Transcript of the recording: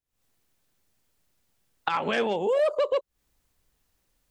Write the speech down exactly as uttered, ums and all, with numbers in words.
¡A huevo! ¡Uh!